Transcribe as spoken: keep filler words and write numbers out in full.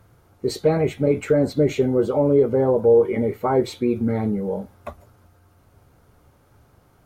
The Spanish-made transmission was only available in a five-speed manual.